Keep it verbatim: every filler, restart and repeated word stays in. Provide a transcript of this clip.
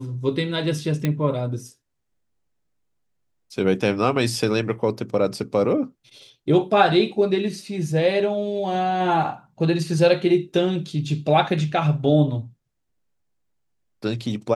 Vou terminar de assistir as temporadas. Você vai terminar, mas você lembra qual temporada você parou? Eu parei quando eles fizeram a, quando eles fizeram aquele tanque de placa de carbono. Tanque de